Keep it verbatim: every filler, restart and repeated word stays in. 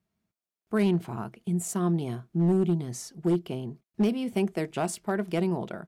Brain fog, insomnia, moodiness, weight gain. Maybe you think they're just part of getting older.